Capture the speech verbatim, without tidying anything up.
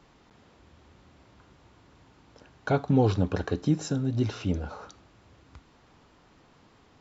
как можно прокатиться на дельфинах